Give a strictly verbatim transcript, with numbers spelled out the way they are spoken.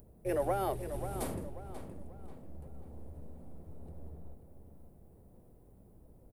In around, in around, in around.